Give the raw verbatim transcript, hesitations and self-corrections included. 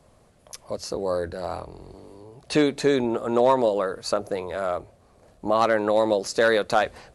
what's the word, um, too, too normal or something, uh, modern normal stereotype.